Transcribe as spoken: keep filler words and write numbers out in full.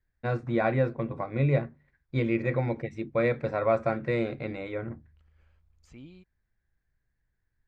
diarias con tu familia y el irte como que sí puede pesar bastante en ello, ¿no? Sí,